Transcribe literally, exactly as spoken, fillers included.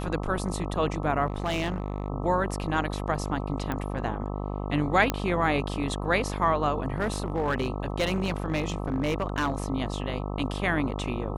for the persons who told you about our plan, words cannot express my contempt for them. And right here I accuse Grace Harlow and her sorority of getting the information from Mabel Allison yesterday and carrying it to you.